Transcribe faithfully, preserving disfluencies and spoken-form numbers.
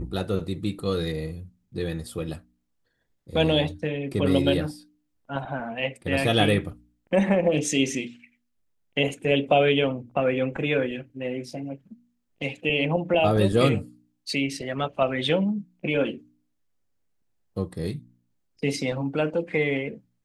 Un plato típico de, de Venezuela. Bueno, Eh, este, ¿qué por me lo menos, dirías? ajá, Que no este sea la aquí, arepa. sí, sí, este, el pabellón, pabellón criollo, le dicen aquí. Este es un plato Pabellón. que, sí, se llama pabellón criollo. Ok. Sí, sí, es un plato que